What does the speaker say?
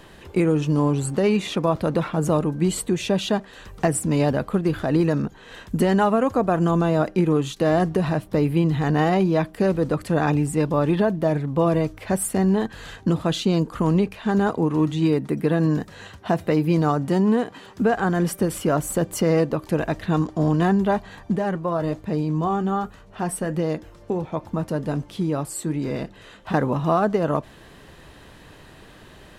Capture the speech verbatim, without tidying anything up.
ایروز نوزده شباط دو هزار و بیست و شش از میاد کردی خلیلم. ده ناوروک برنامه یا ایروز ده ده هفته وین هنه یک به دکتر علی زیباری را در بار کسن نخاشی کرونیک هنه و روجی دگرن. هفته وین آدن به انالیست سیاست دکتر اکرم اونن را در بار پیمانا حسد و حکمت دمکی یا سوریه. هر وها در